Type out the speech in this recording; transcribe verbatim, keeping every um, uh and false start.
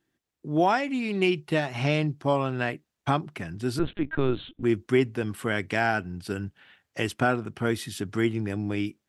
Why do you need to hand pollinate pumpkins? Is this because we've bred them for our gardens, and as part of the process of breeding them, we